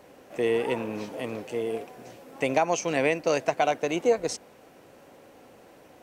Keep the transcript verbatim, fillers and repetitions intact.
en, en que tengamos un evento de estas características que